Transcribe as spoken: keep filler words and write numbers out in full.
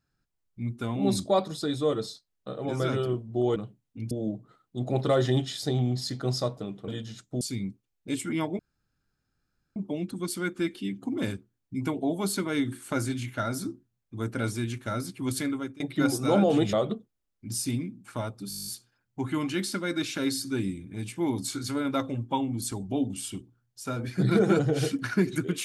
Então... Umas quatro, seis horas. É uma Exato. média boa, né? Tipo, encontrar gente sem se cansar tanto. Né? De, tipo... Sim. E, tipo, em algum ponto você vai ter que comer. Então, ou você vai fazer de casa, vai trazer de casa, que você ainda vai ter que, que gastar normalmente dinheiro. Sim, fatos. Porque um dia que você vai deixar isso daí, é tipo, você vai andar com pão no seu bolso, sabe? Então,